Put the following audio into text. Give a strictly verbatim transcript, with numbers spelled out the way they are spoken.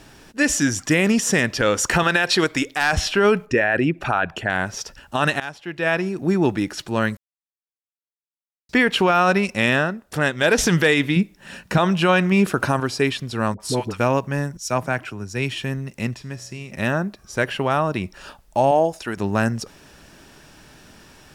This is Danny Santos coming at you with the Astro Daddy podcast. On Astro Daddy, we will be exploring spirituality and plant medicine, baby. Come join me for conversations around soul development, self-actualization, intimacy, and sexuality, all through the lens